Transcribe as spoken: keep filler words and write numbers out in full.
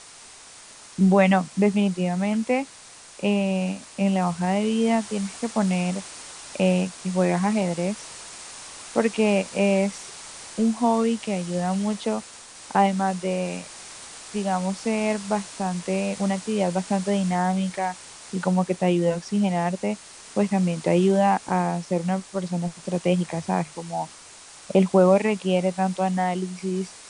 Bueno, definitivamente eh, en la hoja de vida tienes que poner eh, que juegas ajedrez porque es un hobby que ayuda mucho, además de, digamos, ser bastante, una actividad bastante dinámica y como que te ayuda a oxigenarte, pues también te ayuda a ser una persona estratégica, ¿sabes? Como el juego requiere tanto análisis